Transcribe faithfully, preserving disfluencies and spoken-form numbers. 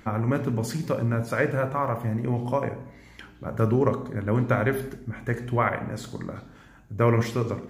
المعلومات البسيطة انها تساعدها تعرف يعني ايه وقاية. ده دورك، يعني لو انت عرفت محتاج توعي الناس كلها. الدولة مش تقدر